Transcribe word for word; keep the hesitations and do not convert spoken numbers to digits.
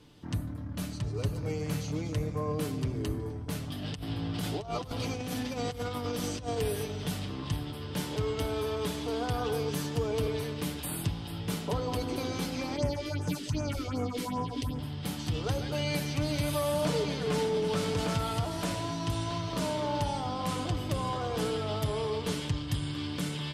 So let me dream of you. What can I ever say? You never felt this way. All we could get to do. So let me dream of you. And I